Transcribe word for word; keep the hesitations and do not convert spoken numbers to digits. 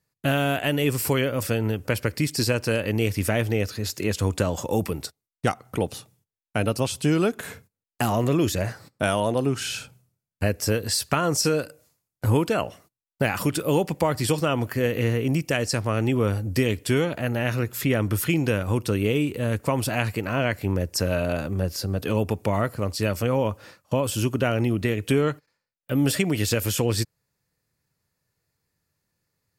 Uh, en even voor je of in perspectief te zetten, in negentien vijfennegentig is het eerste hotel geopend. Ja, klopt. En dat was natuurlijk... El Andalus, hè? El Andalus. Het uh, Spaanse hotel. Nou ja, goed, Europa Park die zocht namelijk uh, in die tijd zeg maar een nieuwe directeur. En eigenlijk via een bevriende hotelier uh, kwam ze eigenlijk in aanraking met, uh, met, met Europa Park. Want ze zeiden van, joh, goh, ze zoeken daar een nieuwe directeur. En misschien moet je eens even solliciteren.